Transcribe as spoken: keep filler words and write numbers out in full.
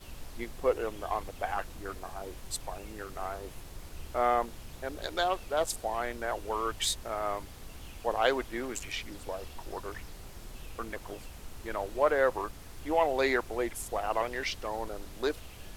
You put them on the back of your knife, spine your knife, um, and, and that, that's fine, that works. Um, what I would do is just use like quarters or nickels, you know, whatever. You want to lay your blade flat on your stone and lift